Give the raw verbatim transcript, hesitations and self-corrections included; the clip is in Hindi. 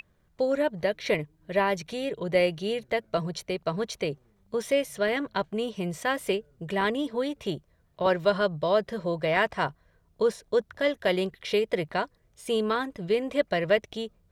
पूरब दक्षिण, राजगीर उदयगीर तक पहुँचते पहुँचते, उसे स्वयं अपनी हिंसा से, ग्लानि हुई थी, और वह बौद्ध हो गया था, उस उत्कल कलिंग क्षेत्र का, सीमांत विंध्य पर्वत की